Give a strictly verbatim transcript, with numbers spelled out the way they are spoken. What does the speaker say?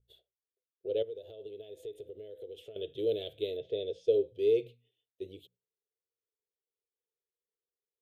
whatever the hell the United States of America was trying to do in Afghanistan is so big that you